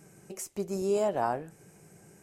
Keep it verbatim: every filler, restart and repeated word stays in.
expedierar